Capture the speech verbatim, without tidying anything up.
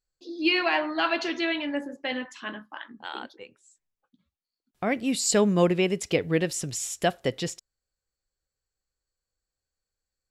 you. I love what you're doing, and this has been a ton of fun. Oh, thanks. Aren't you so motivated to get rid of some stuff that just